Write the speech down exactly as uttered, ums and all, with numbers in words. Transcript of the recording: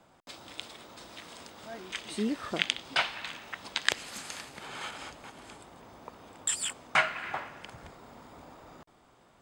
Тихо.